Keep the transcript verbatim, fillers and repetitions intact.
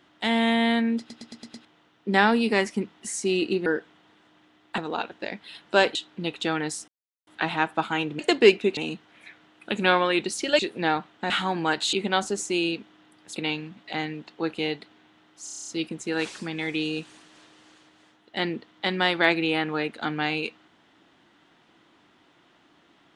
And now you guys can see even, I have a lot up there, but Nick Jonas I have behind me. The big picture, like normally you just see like, no, how much. You can also see Skinning and Wicked, so you can see like my nerdy and and my Raggedy Ann wig on my